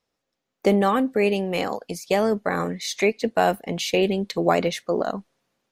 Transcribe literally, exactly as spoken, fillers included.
The non-breeding male is yellow-brown, streaked above and shading to whitish below.